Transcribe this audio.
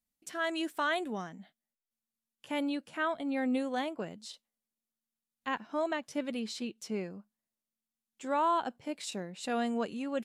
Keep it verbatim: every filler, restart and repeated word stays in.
time you find one. Can you count in your new language? At home activity sheet two, draw a picture showing what you would